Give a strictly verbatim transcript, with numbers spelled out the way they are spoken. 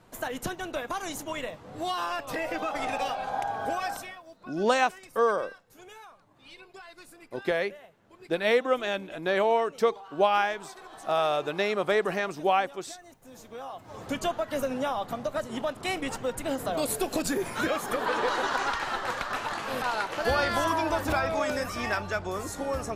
이천 년도에 바로 이십오 일에. 와 대박이다. 보아 씨의 left Ur. Okay. Then Abram and Nahor took wives. Uh, the name of Abraham's wife was. 둘째 오빠께서는요 감독까지 이번 게임 뮤직비디오 찍으셨어요. 너 스토커지. 너 스토커지. 보아의 모든 것을 알고 있는 이 남자분 소원 성.